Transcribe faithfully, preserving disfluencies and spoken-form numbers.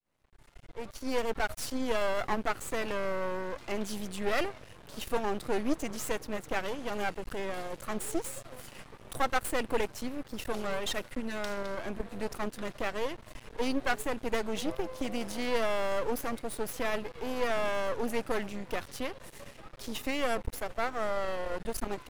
et qui est répartie euh, en parcelles euh, individuelles qui font entre huit et dix-sept mètres carrés. Il y en a à peu près euh, trente-six. Trois parcelles collectives qui font euh, chacune euh, un peu plus de trente mètres carrés et une parcelle pédagogique qui est dédiée euh, au centre social et euh, aux écoles du quartier qui fait euh, pour sa part euh, deux cents mètres carrés.